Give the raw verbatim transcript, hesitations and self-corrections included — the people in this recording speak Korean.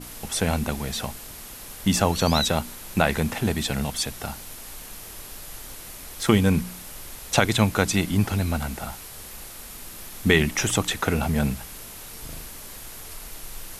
없어야 한다고 해서 이사 오자마자 낡은 텔레비전을 없앴다. 소희는 자기 전까지 인터넷만 한다. 매일 출석 체크를 하면